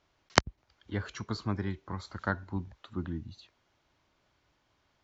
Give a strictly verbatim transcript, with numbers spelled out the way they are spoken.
я хочу посмотреть просто как будут выглядеть